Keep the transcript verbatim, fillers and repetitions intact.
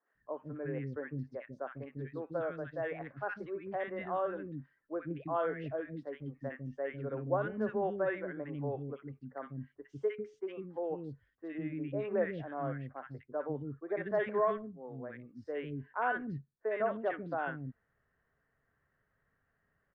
ultimately a sprint to get stuck into. It's also, as I say, a classic weekend in Ireland with the Irish Oaks taking centre stage. You've got a wonderful favourite mini horse looking to come, the sixteenth horse to do the English and Irish Classic double. We're going to take her on, we'll wait and see. And fear not, Jump fan,